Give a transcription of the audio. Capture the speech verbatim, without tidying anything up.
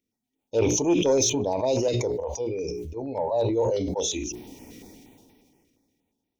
El fruto es una baya que procede de un ovario en posición.